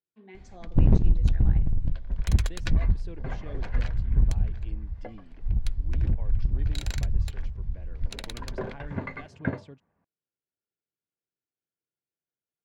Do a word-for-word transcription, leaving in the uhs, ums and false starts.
Mental, the way it changes your life. This episode of the show is brought to you by Indeed. We are driven by the search for better. When it comes to hiring, the best way to search